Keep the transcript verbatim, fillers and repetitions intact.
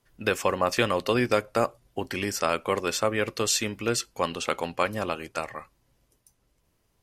De formación autodidacta, utiliza acordes abiertos simples cuando se acompaña a la guitarra.